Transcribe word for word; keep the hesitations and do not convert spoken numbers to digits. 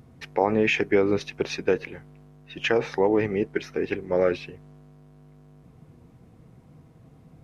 Исполняющий обязанности Председателя: Сейчас слово имеет представитель Малайзии.